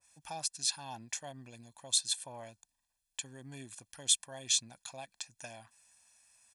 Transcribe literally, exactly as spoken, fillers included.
He passed his hand trembling across his forehead to remove the perspiration that collected there.